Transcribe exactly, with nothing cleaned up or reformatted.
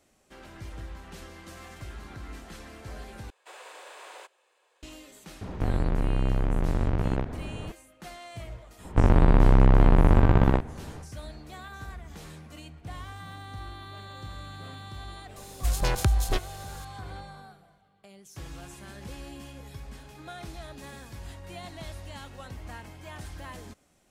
Mañana tienes que aguantarte hasta el